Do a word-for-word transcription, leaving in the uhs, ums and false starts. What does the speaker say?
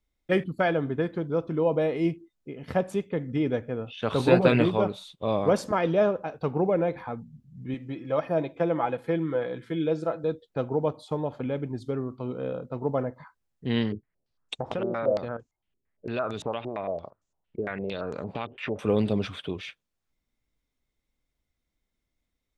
بدايته فعلا، بدايته دلوقتي اللي هو بقى ايه، خد سكه جديده كده، شخصية تجربه تانية جديده. خالص، اه. واسمع اللي هي تجربه ناجحه. ب... ب... لو احنا هنتكلم على فيلم الفيل الازرق ده، تجربه تصنف اللي هي بالنسبه له تج- تجربه ناجحه. امم عشان يعني. لا بصراحة، يعني انصحك تشوفه لو انت ما شفتوش.